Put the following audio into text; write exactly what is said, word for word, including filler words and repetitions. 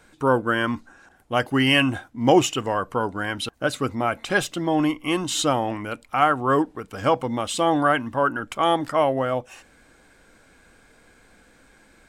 program, like we end most of our programs. That's with my testimony in song that I wrote with the help of my songwriting partner, Tom Caldwell.